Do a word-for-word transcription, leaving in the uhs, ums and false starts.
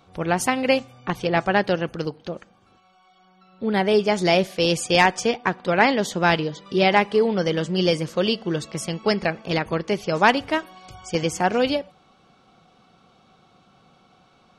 por la sangre hacia el aparato reproductor. Una de ellas, la F S H, actuará en los ovarios y hará que uno de los miles de folículos que se encuentran en la corteza ovárica se desarrolle